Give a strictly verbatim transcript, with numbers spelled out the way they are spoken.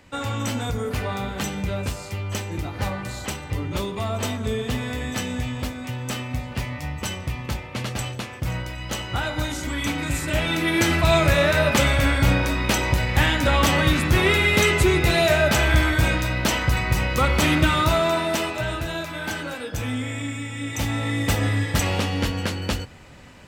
You'll never find us in a house where nobody lives. I wish we could stay here forever and always be together, but we know they'll never let it be.